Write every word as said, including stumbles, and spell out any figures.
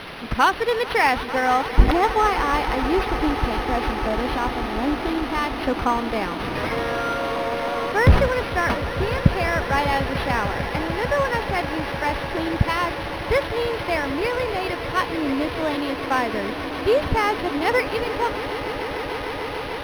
Toss it in the trash, girl. And F Y I, I used to do paintbrush and Photoshop on the one thing you had, so calm down. First, you want to start with damp hair right out of the shower. And remember when I said use fresh, clean pads? This means they are merely made of cotton and miscellaneous fibers. These pads have never even come...